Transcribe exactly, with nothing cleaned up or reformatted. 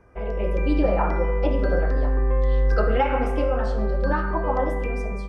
riprese video e audio e di fotografia. Scoprirai come scrivere una sceneggiatura o come allestire un semplice